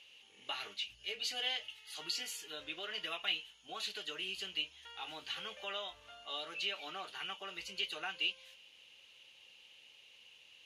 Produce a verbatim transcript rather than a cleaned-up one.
बाहरुछि ए विषय रे सविशेष विवरणी देवा पई मो सहित जोड़ी हिचंती आम धान कल रो जे ओनर धान कल मेसिन जे चलांती